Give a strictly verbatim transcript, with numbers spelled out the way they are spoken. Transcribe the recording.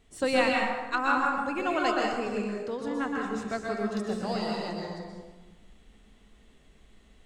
So yeah, so, yeah. Um, but you know what, like, okay, like, those are not disrespectful, they're just annoying.